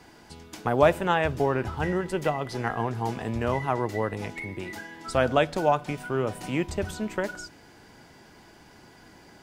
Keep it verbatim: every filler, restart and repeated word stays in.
My wife and I have boarded hundreds of dogs in our own home and know how rewarding it can be. So I'd like to walk you through a few tips and tricks